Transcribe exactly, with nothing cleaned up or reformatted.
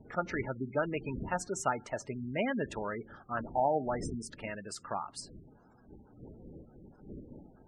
country have begun making pesticide testing mandatory on all licensed cannabis crops.